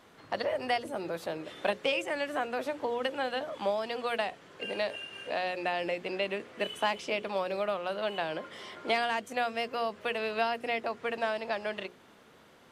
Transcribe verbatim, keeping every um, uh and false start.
അതിൽ എന്തായാലും സന്തോഷമുണ്ട്. പ്രത്യേകിച്ച് അതിനൊരു സന്തോഷം കൂടുന്നത് മോനും കൂടെ ഇതിന് എന്താണ് ഇതിൻ്റെ ഒരു ദൃക്സാക്ഷിയായിട്ട് മോനും കൂടെ ഉള്ളത് കൊണ്ടാണ്. ഞങ്ങൾ അച്ഛനും അമ്മയൊക്കെ ഒപ്പിട് വിവാഹത്തിനായിട്ട് ഒപ്പിടുന്ന അവന് കണ്ടുകൊണ്ടിരിക്കും.